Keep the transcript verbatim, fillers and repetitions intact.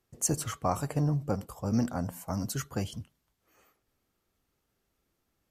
Sätze zur Spracherkennung beim Träumen anfangen zu sprechen.